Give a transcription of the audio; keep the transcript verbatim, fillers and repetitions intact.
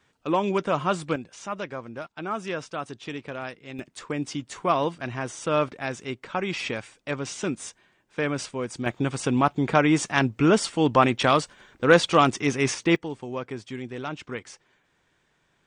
Along with her husband, Sada Govender, Anazia started Chili Karai in twenty twelve and has served as a curry chef ever since. Famous for its magnificent mutton curries and blissful bunny chows, the restaurant is a staple for workers during their lunch breaks.